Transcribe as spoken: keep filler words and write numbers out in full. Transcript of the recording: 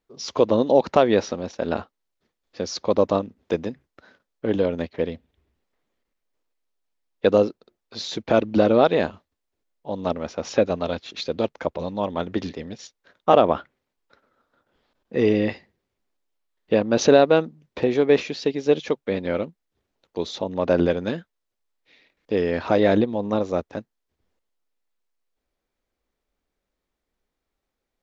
Skoda'nın Octavia'sı mesela. İşte Skoda'dan dedin. Öyle örnek vereyim. Ya da Superb'ler var ya. Onlar mesela sedan araç, işte dört kapılı normal bildiğimiz araba. Ee, ya mesela ben Peugeot beş yüz sekizleri çok beğeniyorum. Bu son modellerini. Ee, hayalim onlar zaten.